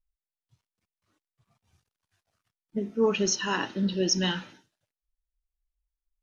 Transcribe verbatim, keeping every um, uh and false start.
It brought his heart into his mouth.